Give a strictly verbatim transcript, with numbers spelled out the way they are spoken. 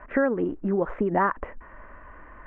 Surely you will see that.